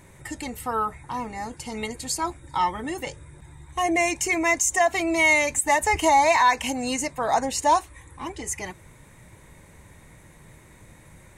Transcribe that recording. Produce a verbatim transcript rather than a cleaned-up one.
cooking for, I don't know, ten minutes or so, I'll remove it. I made too much stuffing mix. That's okay. I can use it for other stuff. I'm just going to